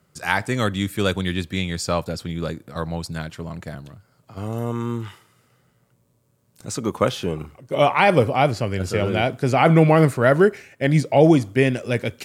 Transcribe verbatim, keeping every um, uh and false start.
acting, or do you feel like when you're just being yourself, that's when you like are most natural on camera? Um, that's a good question. Uh, I have a, I have something that's to say really... on that because I've known Marlon forever, and he's always been like a